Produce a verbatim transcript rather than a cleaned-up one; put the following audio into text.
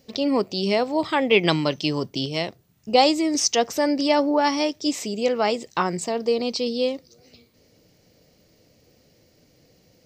Marking होती है वो हंड्रेड नंबर की होती है। गाइज इंस्ट्रक्शन दिया हुआ है कि सीरियल वाइज आंसर देने चाहिए।